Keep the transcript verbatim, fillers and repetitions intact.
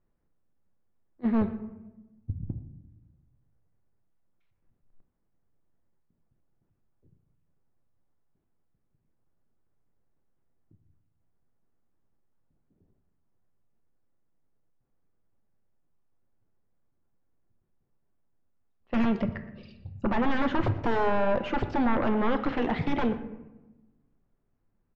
اهم. فهمتِك. وبعدين أنا شُفت شُفت المو المواقف الأخيرة ال